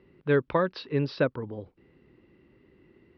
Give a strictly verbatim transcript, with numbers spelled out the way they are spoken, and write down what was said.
Their parts inseparable.